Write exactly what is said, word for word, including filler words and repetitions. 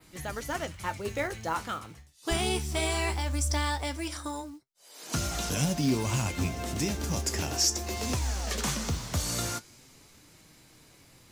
December seventh at wayfair dot com. Wayfair, every style, every home. Radio Hagen, der Podcast.